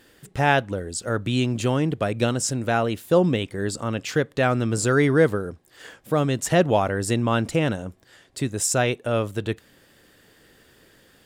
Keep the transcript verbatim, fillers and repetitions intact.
Paddlers are being joined by Gunnison Valley filmmakers on a trip down the Missouri River from its headwaters in Montana to the site of the